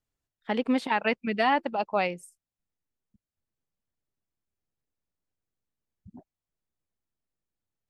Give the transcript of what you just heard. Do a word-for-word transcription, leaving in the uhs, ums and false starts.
خليك ماشي على الريتم ده تبقى كويس.